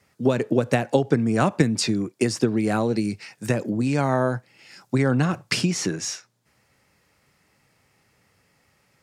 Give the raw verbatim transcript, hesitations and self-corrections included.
what what that opened me up into is the reality that we are we are not pieces.